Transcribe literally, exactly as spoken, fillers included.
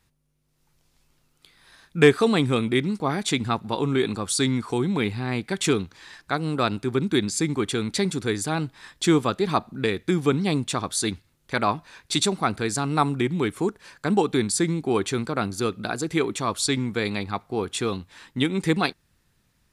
Để không ảnh hưởng đến quá trình học và ôn luyện của học sinh khối mười hai các trường, các đoàn tư vấn tuyển sinh của trường tranh thủ thời gian trưa vào tiết học để tư vấn nhanh cho học sinh. Theo đó, chỉ trong khoảng thời gian năm đến mười phút, cán bộ tuyển sinh của trường Cao đẳng Dược đã giới thiệu cho học sinh về ngành học của trường, những thế mạnh